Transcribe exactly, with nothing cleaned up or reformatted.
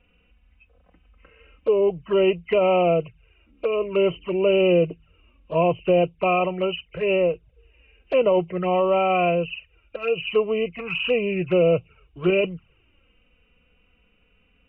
Oh, great God, uh, lift the lid off that bottomless pit and open our eyes uh, so we can see the red